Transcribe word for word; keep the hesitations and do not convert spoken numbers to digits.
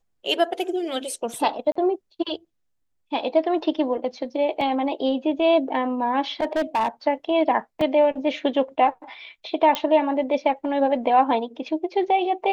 এই ব্যাপারটা কি তুমি নোটিস করছো? হ্যাঁ, এটা তুমি ঠিক হ্যাঁ, এটা তুমি ঠিকই বলেছো যে আহ, মানে এই যে যে আহ, মার সাথে বাচ্চাকে রাখতে দেওয়ার যে সুযোগটা, সেটা আসলে আমাদের দেশে এখনো ওইভাবে দেওয়া হয়নি। কিছু কিছু জায়গাতে